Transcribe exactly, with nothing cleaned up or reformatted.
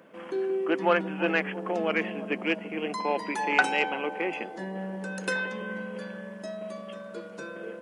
Good morning to the next caller. This is the Grid Healing Call. Please say your name and location.